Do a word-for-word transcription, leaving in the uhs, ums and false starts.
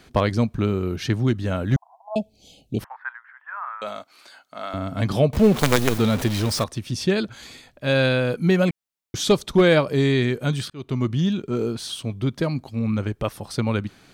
Par exemple, chez vous, eh bien, Luc, le français Luc Julia, un, un, un grand ponte, on va dire, de l'intelligence artificielle. Euh, mais malgré tout, software et industrie automobile euh, sont deux termes qu'on n'avait pas forcément l'habitude